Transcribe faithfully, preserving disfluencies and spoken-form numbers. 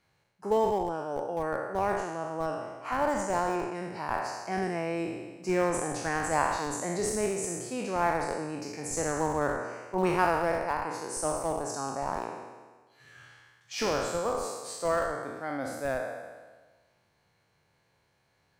global level or larger level of how does value impact M and A deals and transactions, and just maybe some key drivers that we need to consider when we're when we have a red package that's so focused on value. Sure. So let's start with the premise that